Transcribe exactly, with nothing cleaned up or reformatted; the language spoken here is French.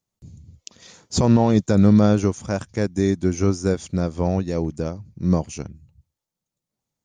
Son nom est un hommage au frère cadet de Joseph Navon, Yehuda, mort jeune.